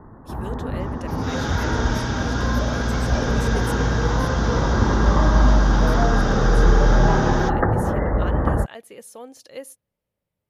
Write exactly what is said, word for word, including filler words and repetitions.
Ich virtuell mit der ein bisschen anders, als sie es sonst ist.